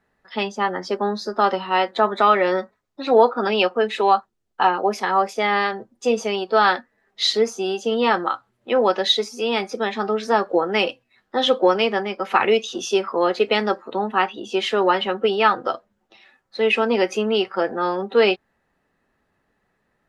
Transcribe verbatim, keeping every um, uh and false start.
看一下哪些公司到底还招不招人。但是我可能也会说，啊、呃，我想要先进行一段实习经验嘛，因为我的实习经验基本上都是在国内，但是国内的那个法律体系和这边的普通法体系是完全不一样的，所以说那个经历可能对